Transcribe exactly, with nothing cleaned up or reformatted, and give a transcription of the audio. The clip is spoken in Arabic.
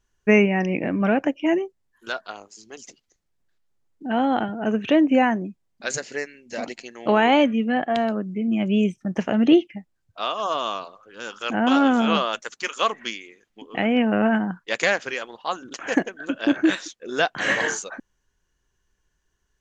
ازاي يعني مراتك يعني؟ لا، زميلتي. اه از فريند يعني. از فريند عليك نور. وعادي بقى والدنيا بيز ما انت في امريكا. اه، غرب اه غ... تفكير غربي. ايوه بقى. يا كافر يا منحل. لا لا، انا بهزر.